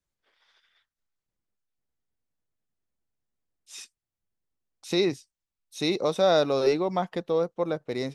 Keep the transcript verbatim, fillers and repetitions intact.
S- Sí, s- sí, o sea, lo digo más que todo es por la experiencia.